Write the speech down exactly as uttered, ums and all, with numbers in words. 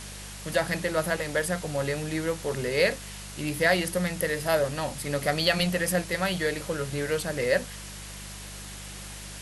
Mucha gente lo hace a la inversa, como lee un libro por leer y dice, ay, esto me ha interesado. No, sino que a mí ya me interesa el tema y yo elijo los libros a leer.